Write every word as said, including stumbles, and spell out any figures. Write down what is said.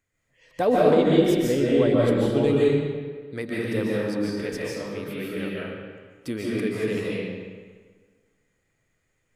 That would maybe explain why he was wobbling. Maybe the devil was a bit pissed off at me for, you know, doing a good thing.